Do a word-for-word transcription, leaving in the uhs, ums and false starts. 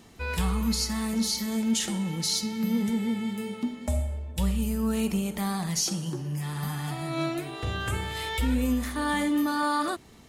高山深处时，微微的大心安，云海茫